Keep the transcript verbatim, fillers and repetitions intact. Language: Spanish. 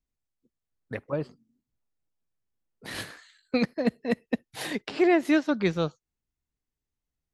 Después, qué gracioso que sos.